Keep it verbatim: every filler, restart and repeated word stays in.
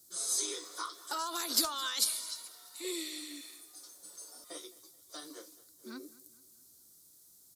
Oh my god! Hey, Thunder. Hmm?